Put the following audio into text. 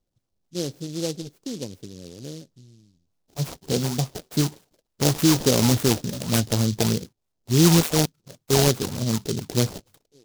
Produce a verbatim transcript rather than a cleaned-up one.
ね、筋書きの作るかもしれないよね。うん。あ、これバッチ。このフィーチャー面白いですね。なんか本当に、ズームと、そういうわけよね、本当に。クラス